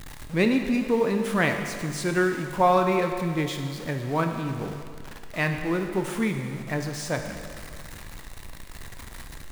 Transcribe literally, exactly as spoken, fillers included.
Many people in France consider equality of conditions as one evil, and political freedom as a second.